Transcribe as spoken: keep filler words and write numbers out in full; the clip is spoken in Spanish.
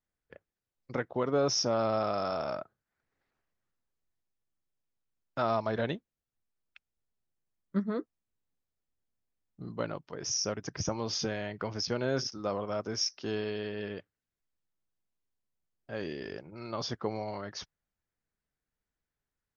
¿Recuerdas a, a Mairani? Ujú. Bueno, pues ahorita que estamos en confesiones, la verdad es que eh, no sé cómo